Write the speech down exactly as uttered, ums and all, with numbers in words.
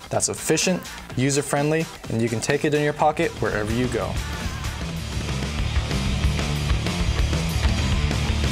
that's efficient, user-friendly, and you can take it in your pocket wherever you go.